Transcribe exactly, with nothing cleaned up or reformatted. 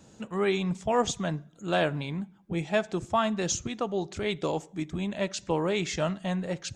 In reinforcement learning, we have to find a suitable trade-off between exploration and experience.